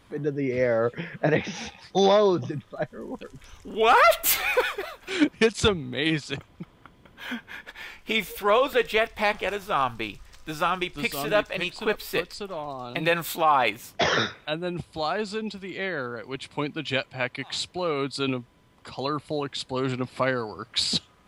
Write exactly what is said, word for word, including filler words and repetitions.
into the air and explodes in fireworks. What? It's amazing. He throws a jetpack at a zombie. The zombie the picks zombie it up and equips it, up, puts it on, and then flies. And then flies into the air, at which point the jetpack explodes in a colorful explosion of fireworks.